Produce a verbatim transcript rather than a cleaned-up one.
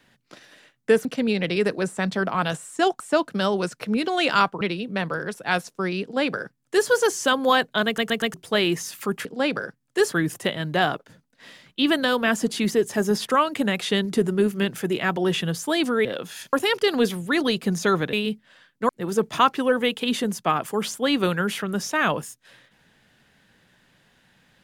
This community that was centered on a silk silk mill was communally operating members as free labor. This was a somewhat unexpected place for labor, this truth to end up. Even though Massachusetts has a strong connection to the movement for the abolition of slavery, Northampton was really conservative. It was a popular vacation spot for slave owners from the South.